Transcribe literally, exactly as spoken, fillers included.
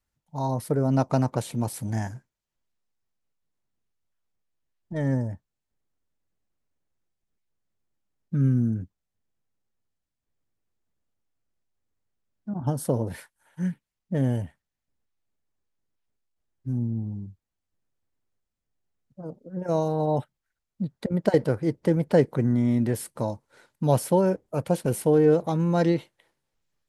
ああ、それはなかなかしますね。ええ、うん。あ、そうです。ええ、うん。いやー、行ってみたいと、行ってみたい国ですか。まあ、そういう、あ、確かにそういう、あんまり、